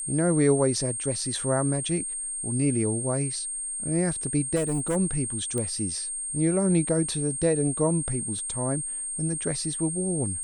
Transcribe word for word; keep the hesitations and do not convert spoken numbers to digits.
You know we always had dresses for our magic, or nearly always, and they have to be dead and gone people's dresses, and you'll only go to the dead and gone people's time when the dresses were worn.